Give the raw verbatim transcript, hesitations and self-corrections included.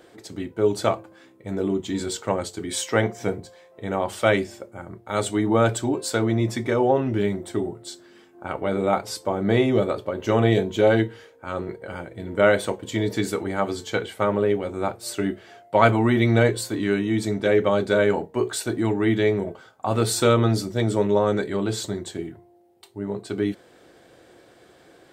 to be built up in the Lord Jesus Christ, to be strengthened in our faith um, as we were taught, so we need to go on being taught. Uh, whether that's by me, whether that's by Johnny and Joe, um, uh, in various opportunities that we have as a church family, whether that's through Bible reading notes that you're using day by day, or books that you're reading, or other sermons and things online that you're listening to. We want to be